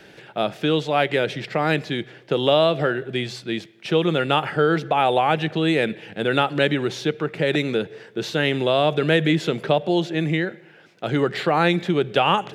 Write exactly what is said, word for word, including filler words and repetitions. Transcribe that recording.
Uh, feels like uh, she's trying to to love her these these children. They're not hers biologically, and, and they're not maybe reciprocating the, the same love. There may be some couples in here uh, who are trying to adopt